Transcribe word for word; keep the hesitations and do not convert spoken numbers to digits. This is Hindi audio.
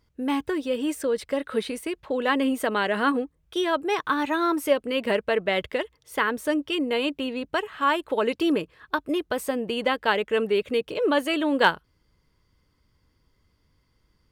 मैं तो यही सोचकर खुशी से फूला नहीं समा रहा हूँ कि अब मैं आराम से अपने घर पर बैठकर सैमसंग के नए टीवी पर हाई क्वालिटी में अपने पसंदीदा कार्यक्रम देखने के मज़े लूँगा।